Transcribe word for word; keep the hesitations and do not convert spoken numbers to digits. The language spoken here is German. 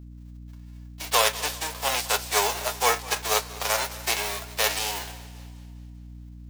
Deutsche Synchronisation erfolgte durch Transfilm Berlin.